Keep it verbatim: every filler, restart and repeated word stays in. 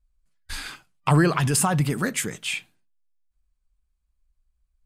I realized I decided to get rich rich.